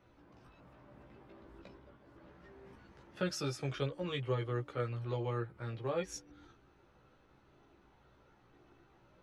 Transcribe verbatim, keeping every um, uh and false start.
Thanks to this function, only driver can lower and rise.